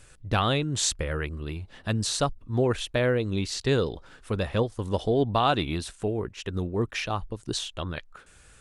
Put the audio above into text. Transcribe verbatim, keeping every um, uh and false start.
Dine sparingly, and sup more sparingly still, for the health of the whole body is forged in the workshop of the stomach.